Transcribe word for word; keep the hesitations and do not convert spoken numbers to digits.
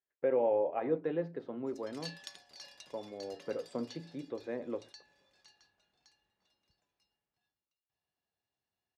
Pero hay hoteles que son muy buenos, como pero son chiquitos, ¿eh? Los